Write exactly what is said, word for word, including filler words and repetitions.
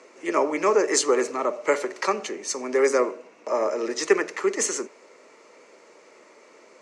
You know, we know that Israel is not a perfect country. So when there is a, a legitimate criticism